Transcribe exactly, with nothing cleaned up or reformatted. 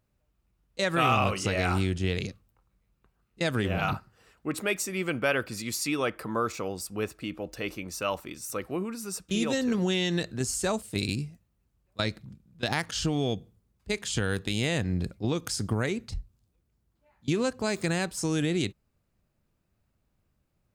Everyone oh, looks yeah. like a huge idiot. Everyone. Yeah. Which makes it even better because you see like commercials with people taking selfies. It's like, well, who does this appeal even to? Even when the selfie, like the actual picture at the end looks great, you look like an absolute idiot.